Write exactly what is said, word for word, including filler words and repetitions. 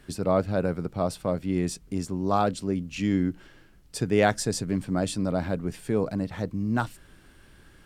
that I've had over the past five years is largely due to the access of information that I had with Phil, and it had nothing